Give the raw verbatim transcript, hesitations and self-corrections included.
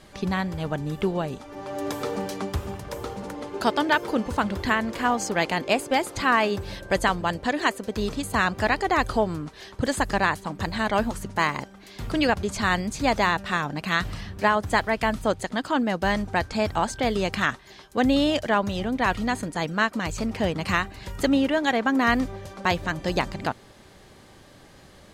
ที่นั่นในวันนี้ด้วยขอต้อนรับคุณผู้ฟังทุกท่านเข้าสู่รายการ เอส บี เอส ไทยประจำวันพฤหัสบดีที่สามกรกฎาคมพุทธศักราชสองพันห้าร้อยหกสิบแปดคุณอยู่กับดิฉันชยดาพาวนะคะเราจัดรายการสดจากนครเมลเบิร์นประเทศออสเตรเลียค่ะวันนี้เรามีเรื่องราวที่น่าสนใจมากมายเช่นเคยนะคะจะมีเรื่องอะไรบ้างนั้นไปฟังตัวอย่างกันก่อน